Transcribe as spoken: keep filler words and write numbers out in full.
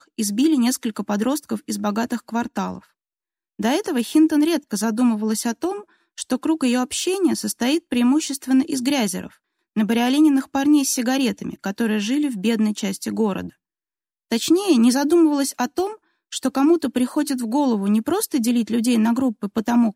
избили несколько подростков из богатых кварталов. До этого Хинтон редко задумывалась о том, что круг ее общения состоит преимущественно из грязеров, набриолининых парней с сигаретами, которые жили в бедной части города. Точнее, не задумывалась о том, что кому-то приходит в голову не просто делить людей на группы по тому,